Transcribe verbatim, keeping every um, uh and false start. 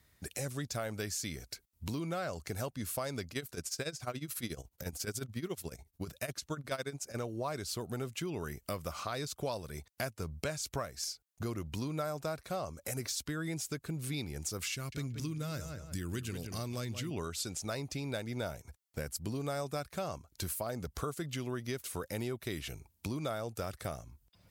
Every time they see it, Blue Nile can help you find the gift that says how you feel and says it beautifully, with expert guidance and a wide assortment of jewelry of the highest quality at the best price. Go to Blue Nile dot com and experience the convenience of shopping, shopping Blue Nile, Blue Nile, the original, original online, online jeweler since nineteen ninety-nine. That's Blue Nile dot com to find the perfect jewelry gift for any occasion. Blue Nile dot com.